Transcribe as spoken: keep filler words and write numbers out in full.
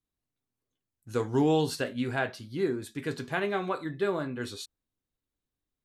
the rules that you had to use, because depending on what you're doing, there's a